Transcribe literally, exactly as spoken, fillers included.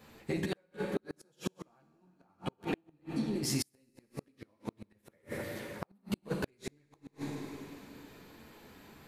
ed il reddito del Sassuolo ha annullato per un inesistente fuorigioco di De Vrij.